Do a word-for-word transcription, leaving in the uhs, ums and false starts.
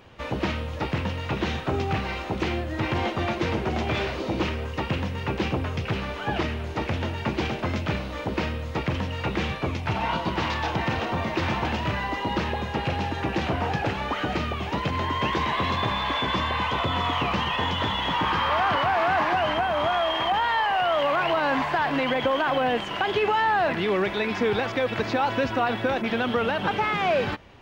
Wriggle, that was Funky Worm. And you were wriggling too. Let's go for the charts this time, thirty to number eleven. Okay.